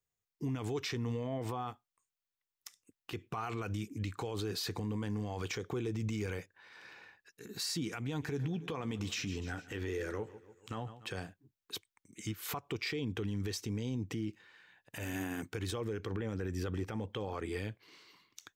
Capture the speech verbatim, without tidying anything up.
una voce nuova che parla di, di cose secondo me nuove, cioè quelle di dire eh, sì, abbiamo creduto alla medicina, è vero, no? Cioè il fatto cento, gli investimenti eh, per risolvere il problema delle disabilità motorie